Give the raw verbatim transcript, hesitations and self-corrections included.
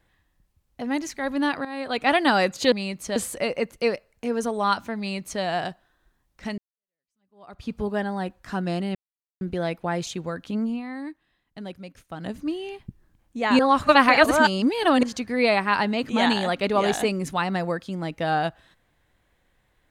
Am I describing that right? Like, I don't know. It's just me to, it, it, it, it was a lot for me to consider. Like, well, are people going to like come in and be like, why is she working here? And like make fun of me? Yeah. You know, what I have this name, you know, in this degree, I, ha- I make money. Yeah. Like I do all yeah. these things. Why am I working like a,